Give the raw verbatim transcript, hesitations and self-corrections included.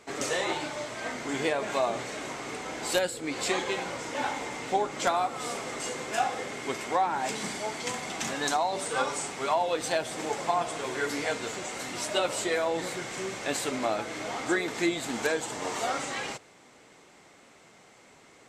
Today we have uh, sesame chicken, pork chops with rice, and then also we always have some more pasta over here. We have the, the stuffed shells and some uh, green peas and vegetables.